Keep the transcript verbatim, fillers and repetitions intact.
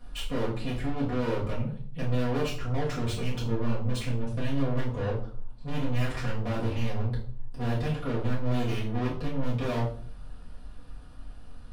spoke, he threw the door open, and there rushed tumultuously into the room Mister Nathaniel Winkle, leading after him by the hand the identical young lady who at Dingley Dell